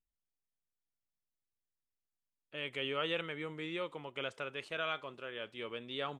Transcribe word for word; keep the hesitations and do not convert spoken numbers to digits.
Eh, que yo ayer me vi un vídeo como que la estrategia era la contraria, tío. Vendía un